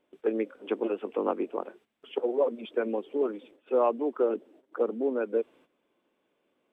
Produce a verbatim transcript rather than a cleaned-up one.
termic începând de săptămâna viitoare. Și-au luat niște măsuri să aducă cărbune de